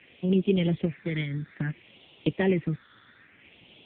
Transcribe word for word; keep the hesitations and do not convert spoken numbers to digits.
uniti nella sofferenza, e tale sofferenza